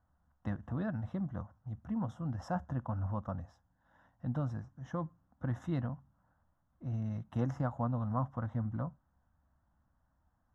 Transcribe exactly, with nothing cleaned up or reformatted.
Te, te voy a dar un ejemplo. Mi primo es un desastre con los botones. Entonces, yo prefiero eh, que él siga jugando con el mouse, por ejemplo,